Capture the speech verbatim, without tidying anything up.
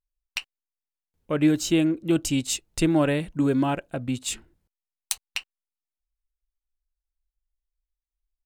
Odiechieng' jotich timore dwe mar abich.